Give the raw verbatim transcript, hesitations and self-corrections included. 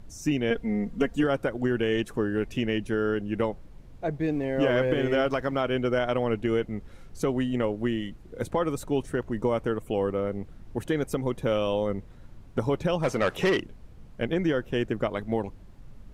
seen it, and like you're at that weird age where you're a teenager and you don't. I've been there. Yeah, already. I've been there. Like I'm not into that. I don't want to do it. And so we, you know, we as part of the school trip, we go out there to Florida, and we're staying at some hotel, and the hotel has an arcade, and in the arcade they've got like Mortal